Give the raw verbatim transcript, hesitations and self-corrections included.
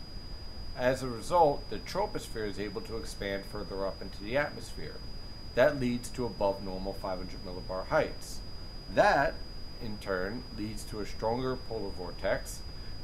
As a result, the troposphere is able to expand further up into the atmosphere. That leads to above normal five hundred millibar heights. That, in turn, leads to a stronger polar vortex,